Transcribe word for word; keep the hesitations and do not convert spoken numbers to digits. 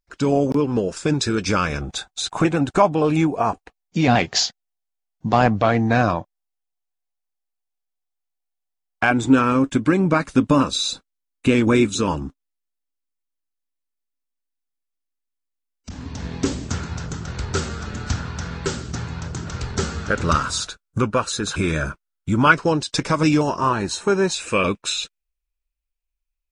Ghidorah will morph into a giant squid and gobble you up. Yikes. Bye-bye now. And now to bring back the buzz. Gay waves on. At last, the bus is here. You might want to cover your eyes for this, folks.